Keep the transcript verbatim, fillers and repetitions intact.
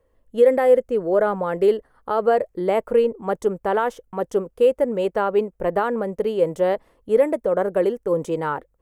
இரண்டாயிரத்து ஓராம் ஆண்டில், அவர் லேக்ரீன் மற்றும் தலாஷ் மற்றும் கேதன் மேத்தாவின் பிரதான் மந்திரி என்ற இரண்டு தொடர்களில் தோன்றினார்.